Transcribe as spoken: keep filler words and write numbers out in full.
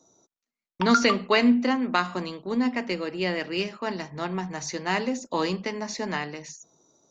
No se encuentran bajo ninguna categoría de riesgo en las normas nacionales o internacionales.